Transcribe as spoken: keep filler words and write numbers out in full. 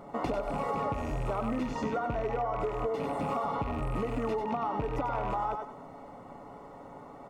Yami Shilane Yodoko, Midi Woma, me time,